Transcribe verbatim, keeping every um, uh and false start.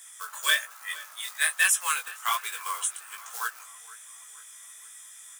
or quit. And you, that, that's one of the probably the most important